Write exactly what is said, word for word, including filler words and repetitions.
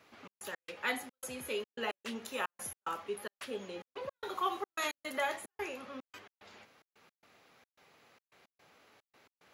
Sorry. And suppose you say like in can't stop, it's attending. I'm not gonna compromise with that. Sorry.